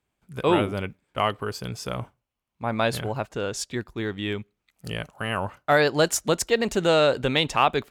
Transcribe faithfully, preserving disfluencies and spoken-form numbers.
th- oh. rather than a dog person. So my mice yeah. will have to steer clear of you. Yeah. All right, let's let's get into the, the main topic